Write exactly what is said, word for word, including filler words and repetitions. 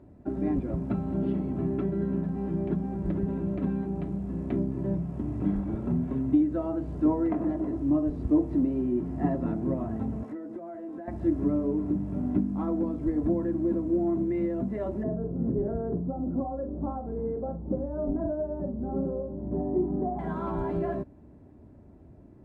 Banjo. These are the stories that his mother spoke to me as I brought her garden back to grow. I was rewarded with a warm meal. Tales never to be heard. Some call it poverty, but they'll never know. He said, I just